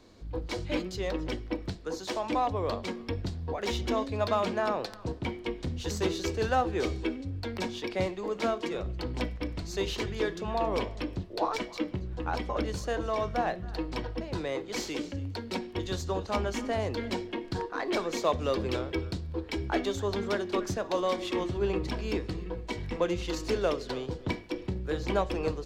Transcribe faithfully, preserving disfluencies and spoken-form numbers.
Hey Tim, this is from Barbara. What is she talking about now? She says she still love you. She can't do without you. Say she'll be here tomorrow. What? I thought you said all that. Hey man, you see, you just don't understand. I never stopped loving her. I just wasn't ready to accept the love she was willing to give. But if she still loves me, there's nothing in the